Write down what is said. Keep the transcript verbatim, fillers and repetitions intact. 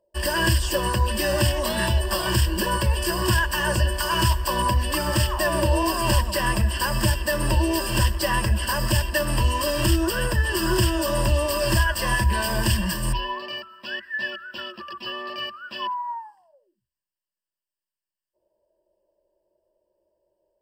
Control you. Look into my eyes and I'll own you. Them moves like Jagger, I've got them moves like Jagger, I've got them moves like Jagger.